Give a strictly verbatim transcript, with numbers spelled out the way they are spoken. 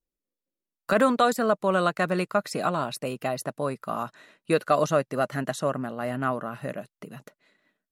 Kadun toisella puolella käveli kaksi ala-asteikäistä poikaa, jotka osoittivat häntä sormella ja nauraa höröttivät.